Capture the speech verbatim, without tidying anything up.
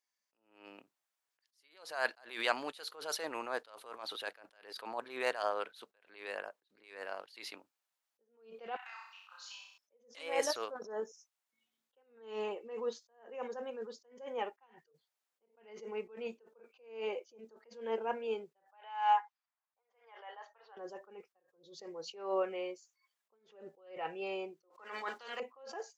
Mm, sí, o sea, alivia muchas cosas en uno de todas formas, o sea, cantar es como liberador, súper libera liberadorcísimo. Es muy terapéutico, sí. Esa es una de las Eso, cosas que me, me gusta, digamos, a mí me gusta enseñar canto. Me parece muy bonito porque siento que es una herramienta para enseñarle a las personas a conectar con sus emociones, con su empoderamiento, con un montón de cosas